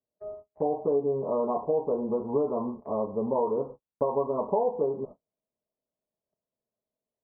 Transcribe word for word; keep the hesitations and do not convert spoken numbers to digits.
pulsating, or not pulsating, but rhythm of the motive. But we're going to pulsate